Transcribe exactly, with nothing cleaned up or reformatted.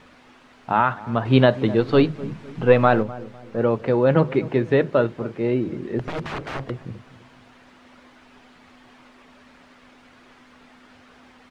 Ah, imagínate, yo soy re malo, pero qué bueno que, que sepas, porque es...